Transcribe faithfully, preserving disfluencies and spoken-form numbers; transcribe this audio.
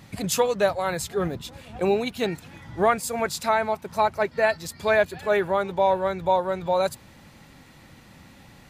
We controlled that line of scrimmage. And when we can run so much time off the clock like that, just play after play, run the ball, run the ball, run the ball, that's